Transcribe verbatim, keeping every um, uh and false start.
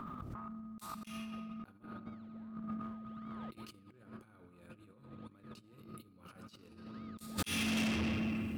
i kin apar wiye aryo ma tye i mwaka acel.